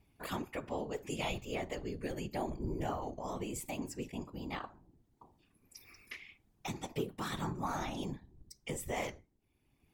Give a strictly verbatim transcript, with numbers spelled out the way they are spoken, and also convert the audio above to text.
comfortable with the idea that we really don't know all these things we think we know. And the big bottom line is that